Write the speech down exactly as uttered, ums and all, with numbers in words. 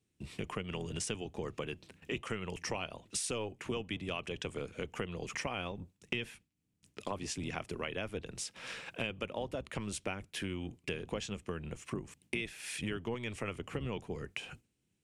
a criminal in a civil court, but it, a criminal trial. So it will be the object of a, a criminal trial if, obviously, you have the right evidence. Uh, but all that comes back to the question of burden of proof. If you're going in front of a criminal court,